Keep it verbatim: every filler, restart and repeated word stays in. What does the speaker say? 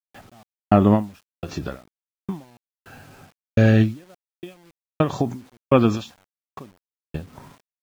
مردم هم مشکلاتی دارن. اما یه وقتی هم خوب باید ازش کنیم